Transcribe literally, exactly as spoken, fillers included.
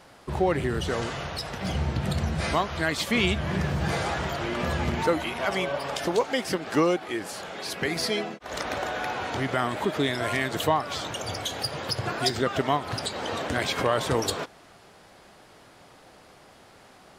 Quarter here, so Monk, nice feed. So I mean, so what makes him good is spacing. Rebound quickly in the hands of Fox. Gives it up to Monk. Nice crossover.